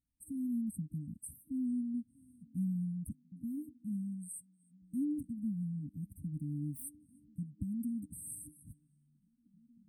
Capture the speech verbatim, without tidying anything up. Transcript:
fun, something that's fun, and that is end of the year activities, a bundled